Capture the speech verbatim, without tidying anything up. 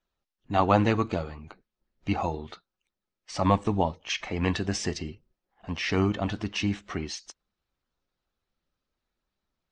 Now when they were going, behold, some of the watch came into the city, and showed unto the chief priests